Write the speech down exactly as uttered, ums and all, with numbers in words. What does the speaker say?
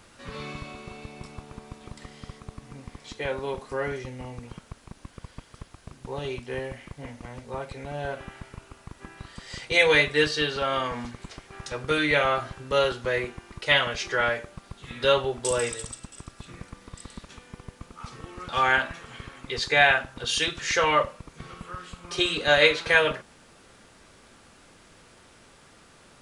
It's got a little corrosion on the blade there. I ain't liking that. Anyway, this is um a Booyah buzzbait Counter-Strike, double bladed. Alright, it's got a super sharp T uh, Excalibur